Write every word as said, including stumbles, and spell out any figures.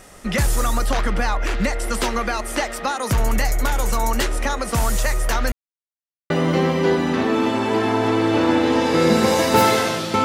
Guess what I'ma talk about next? The song about sex. Bottles on deck, models on next, commas on checks. Diamond